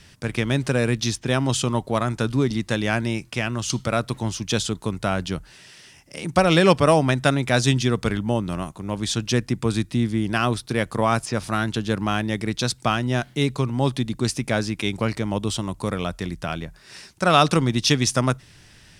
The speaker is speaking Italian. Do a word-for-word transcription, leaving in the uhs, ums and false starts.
perché mentre registriamo sono quarantadue gli italiani che hanno superato con successo il contagio. In parallelo però aumentano i casi in giro per il mondo, no? Con nuovi soggetti positivi in Austria, Croazia, Francia, Germania, Grecia, Spagna, e con molti di questi casi che in qualche modo sono correlati all'Italia. Tra l'altro mi dicevi stamattina